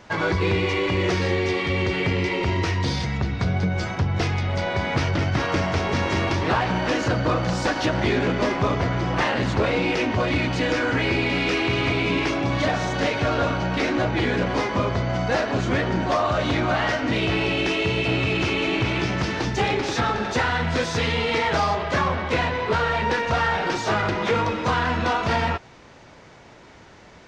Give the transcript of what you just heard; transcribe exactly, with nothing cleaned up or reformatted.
Life is a book, such a beautiful book, and it's waiting for you to read. Just take a look in the beautiful book that was written for you and me. Take some time to see it all. Don't get blinded by the sun. You'll find love there.